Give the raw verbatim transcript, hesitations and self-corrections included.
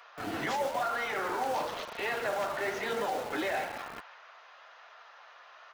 Ёбаный рот этого казино, блядь!